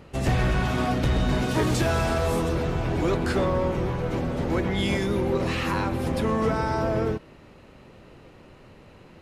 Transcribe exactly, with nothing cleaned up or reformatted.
And down will come when you have to rise.